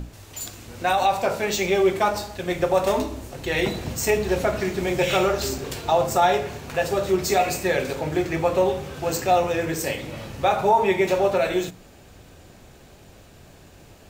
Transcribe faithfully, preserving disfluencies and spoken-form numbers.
Now after finishing here, we cut to make the bottom, okay? Send to the factory to make the colors outside. That's what you'll see upstairs, the completely bottle with color and everything. Back home, you get the bottle and use